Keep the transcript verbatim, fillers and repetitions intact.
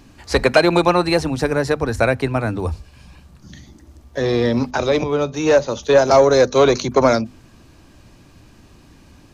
Secretario, muy buenos días y muchas gracias por estar aquí en Marandúa. Eh, Arley, muy buenos días a usted, a Laura y a todo el equipo de Marandúa.